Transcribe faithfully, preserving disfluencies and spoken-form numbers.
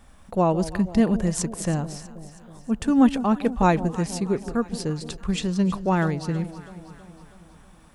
Guo was content with his success, or too much occupied with his secret purposes to push his inquiries any further.